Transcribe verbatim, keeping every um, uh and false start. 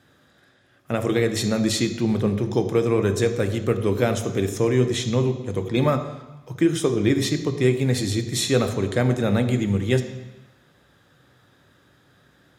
Αναφορικά για τη συνάντησή του με τον Τούρκο πρόεδρο Ρετζέπ Ταγίπ Ερντογάν στο περιθώριο της Συνόδου για το κλίμα, ο κ. Χριστοδουλίδης είπε ότι έγινε συζήτηση αναφορικά με την ανάγκη δημιουργίας